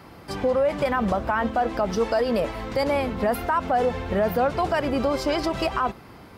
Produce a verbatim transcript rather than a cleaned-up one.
ઘુસખોરોએ તેના મકાન પર કબજો કરીને તેને રસ્તા પર રઝળતો કરી દીધો છે। જો કે આ